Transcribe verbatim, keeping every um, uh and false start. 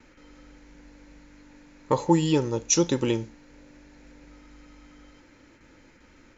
охуенно че ты блин